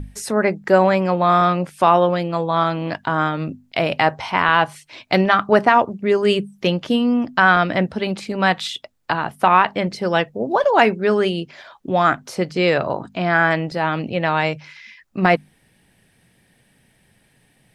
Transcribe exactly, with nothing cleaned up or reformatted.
sort of going along, following along um, a, a path and not without really thinking um, and putting too much uh, thought into like, well, what do I really want to do? And, um, you know, I, my